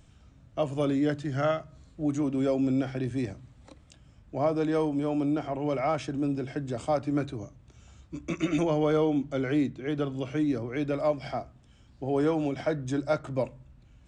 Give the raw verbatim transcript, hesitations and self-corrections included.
أفضليتها وجود يوم النحر فيها، وهذا اليوم يوم النحر هو العاشر من ذي الحجة خاتمتها، وهو يوم العيد، عيد الضحية وعيد الأضحى، وهو يوم الحج الأكبر.